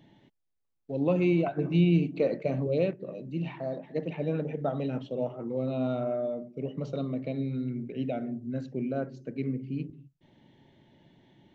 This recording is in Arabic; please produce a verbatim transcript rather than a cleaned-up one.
والله يعني دي ك- كهوايات، دي الح- الحاجات الحالية اللي أنا بحب أعملها بصراحة، اللي هو أنا تروح مثلا مكان بعيد عن الناس كلها تستجم فيه.